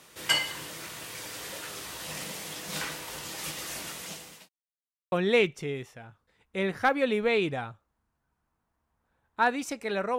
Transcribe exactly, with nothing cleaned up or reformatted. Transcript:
Con leche esa. El Javi Oliveira. Ah, dice que le roba